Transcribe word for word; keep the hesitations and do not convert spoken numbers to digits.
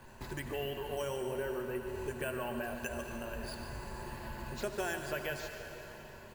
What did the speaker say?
to be gold or oil or whatever. They, they've got it all mapped out and nice. And sometimes, I guess,